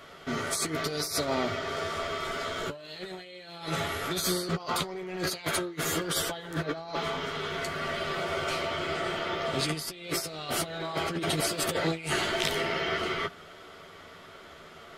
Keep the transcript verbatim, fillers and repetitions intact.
shoot this. So, but anyway, um, this is about twenty minutes after we first fired it up. As you can see, it's uh, firing off pretty consistently.